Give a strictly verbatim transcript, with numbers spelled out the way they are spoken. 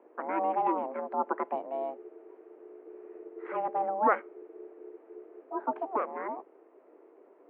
ก่อนหน้านี้ก็ยังเห็นทำตัวปกติดีใครจะไปรู้อ่ะว่าเขาคิดแบบนั้น